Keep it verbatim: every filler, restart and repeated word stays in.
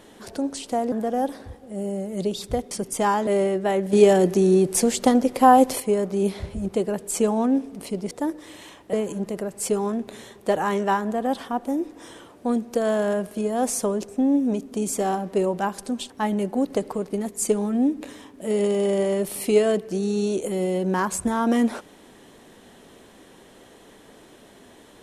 Achtungsstelle errichtet, sozial, weil wir die Zuständigkeit für die Integration, für die Integration der Einwanderer haben. Und äh, wir sollten mit dieser Beobachtung eine gute Koordination äh, für die äh, Maßnahmen